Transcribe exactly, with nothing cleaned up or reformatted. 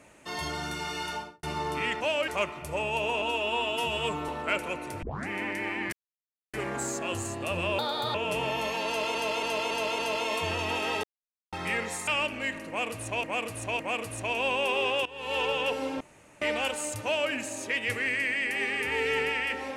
I poi hardcore этот мир создавал. Мир странных творцов, творцов, творцов и морской синевы.